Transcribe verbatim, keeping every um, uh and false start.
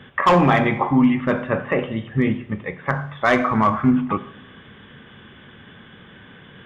Kaum eine Kuh liefert tatsächlich Milch mit exakt drei Komma fünf Prozent.